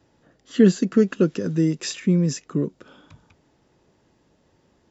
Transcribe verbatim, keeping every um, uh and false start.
Here's a quick look at the extremist group.